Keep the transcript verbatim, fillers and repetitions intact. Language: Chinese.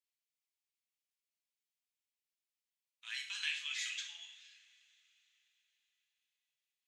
啊，一般来说生抽。